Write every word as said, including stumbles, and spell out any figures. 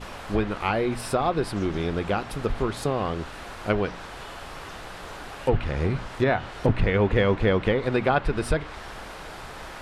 when I saw this movie and they got to the first song, I went, okay, yeah, okay, okay, okay, okay. And they got to the second.